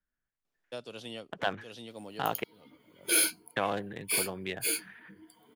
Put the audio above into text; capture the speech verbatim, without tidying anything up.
Ya, tú eres niño, tú eres niño como yo. Ah, okay. No, en, en Colombia